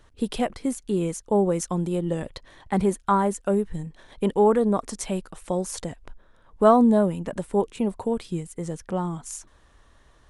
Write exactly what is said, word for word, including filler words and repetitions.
He kept his ears always on the alert and his eyes open in order not to take a false step, well knowing that the fortune of courtiers is as glass.